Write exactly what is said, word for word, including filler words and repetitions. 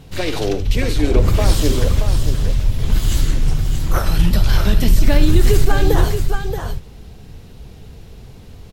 解放 きゅうじゅうろくパーセント。 今度は私が射抜く番だ。